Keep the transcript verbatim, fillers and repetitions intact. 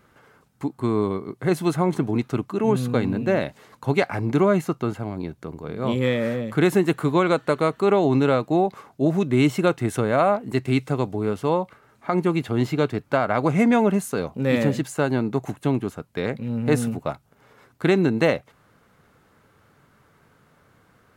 부, 그 해수부 상황실 모니터로 끌어올 음. 수가 있는데 거기에 안 들어와 있었던 상황이었던 거예요. 예. 그래서 이제 그걸 갖다가 끌어오느라고 오후 네 시가 돼서야 이제 데이터가 모여서 항저기 전시가 됐다라고 해명을 했어요. 네. 이천십사 년도 국정조사 때 음. 해수부가. 그랬는데